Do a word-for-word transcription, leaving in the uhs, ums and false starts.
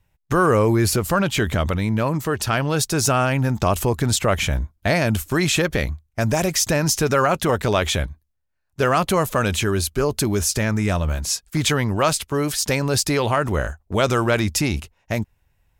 Burrow is a furniture company known for timeless design and thoughtful construction, and free shipping, and that extends to their outdoor collection. Their outdoor furniture is built to withstand the elements, featuring rust-proof stainless steel hardware, weather-ready teak, and